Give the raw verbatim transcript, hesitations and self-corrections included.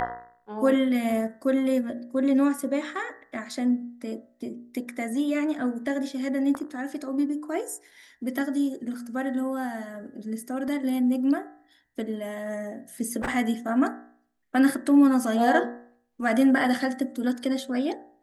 اه. كل كل كل نوع سباحة عشان ت- ت- تجتازيه يعني، او تاخدي شهادة ان انت بتعرفي تعومي بيه كويس. بتاخدي الاختبار اللي هو الستار ده، اللي هي النجمة في ال- في السباحة دي، فاهمة؟ فانا خدتهم وانا اه. صغيرة. وبعدين بقى دخلت بطولات كده شوية.